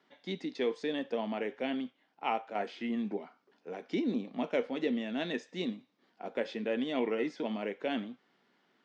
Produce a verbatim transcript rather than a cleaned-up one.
kiti cha useneta wa Marekani akashindwa. Lakini mwaka elfu moja mia nane sitini akashindania urais wa Marekani